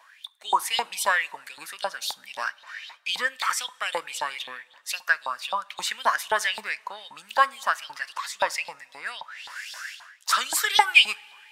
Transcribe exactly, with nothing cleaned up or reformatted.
곳에 미사일 공격이 쏟아져 있습니다. 칠십오 발의 미사일을 쐈다고 하죠. 도심은 아수라장이 됐고 민간인 사상자도 다수 발생했는데요. 전술핵 얘기